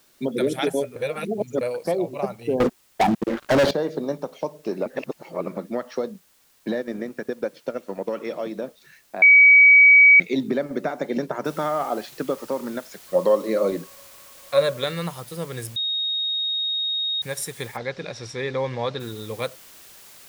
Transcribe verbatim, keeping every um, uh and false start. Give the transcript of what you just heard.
ما أنت مش عارف الغالبًا عبارة عن إيه. يعني أنا شايف إن أنت تحط ولا مجموعة شوية بلان إن أنت تبدأ تشتغل في موضوع الإيه آي ده. إيه البلان بتاعتك اللي أنت حاططها علشان تبدأ تطور من نفسك في موضوع الإيه آي ده؟ أنا البلان اللي أنا حاططها بالنسبة نفسي في الحاجات الأساسية اللي هو المواد اللغات